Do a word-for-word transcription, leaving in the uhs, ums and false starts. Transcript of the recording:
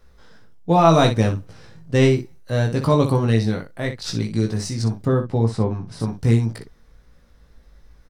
Well, I like them. They uh, the color combination are actually good. I see some purple, some some pink.